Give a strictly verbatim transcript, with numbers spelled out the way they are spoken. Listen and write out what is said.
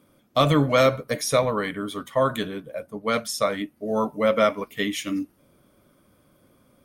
Other web accelerators are targeted at the web site or web application.